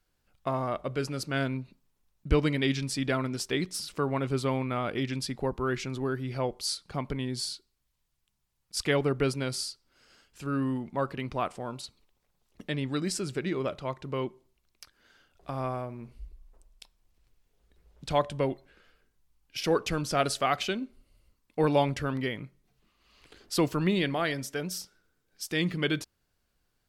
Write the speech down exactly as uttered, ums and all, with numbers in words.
uh, a businessman building an agency down in the States for one of his own uh, agency corporations where he helps companies scale their business through marketing platforms. And he released this video that talked about um, talked about short-term satisfaction or long-term gain. So for me, in my instance, staying committed to